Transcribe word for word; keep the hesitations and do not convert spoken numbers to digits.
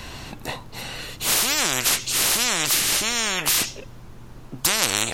huge, huge, huge day